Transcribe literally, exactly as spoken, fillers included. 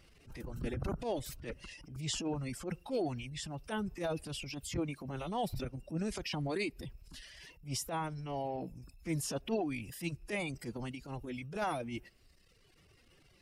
con delle proposte, vi sono i forconi, vi sono tante altre associazioni come la nostra con cui noi facciamo rete, vi stanno pensatori, think tank come dicono quelli bravi,